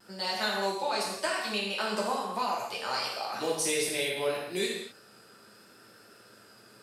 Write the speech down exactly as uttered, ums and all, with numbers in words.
Että hän haluaa pois, mutta tääkin Mimmi antoi vaan vartin aikaa. Mut siis niin kun nyt